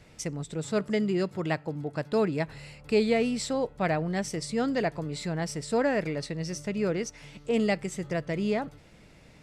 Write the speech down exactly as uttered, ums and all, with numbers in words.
Se mostró sorprendido por la convocatoria que ella hizo para una sesión de la Comisión Asesora de Relaciones Exteriores en la que se trataría